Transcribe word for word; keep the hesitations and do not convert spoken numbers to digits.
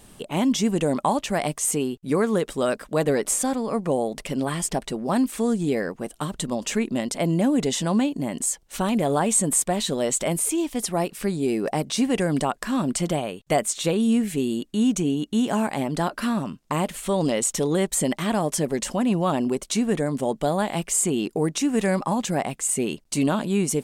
And Juvederm Ultra X C. Your lip look, whether it's subtle or bold, can last up to one full year with optimal treatment and no additional maintenance. Find a licensed specialist and see if it's right for you at Juvederm dot com today. That's J U V E D E R M dot com. Add fullness to lips in adults over twenty-one with Juvederm Volbella X C or Juvederm Ultra X C. Do not use if